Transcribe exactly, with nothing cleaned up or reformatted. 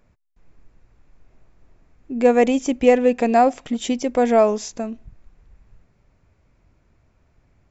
говорите первый канал включите пожалуйста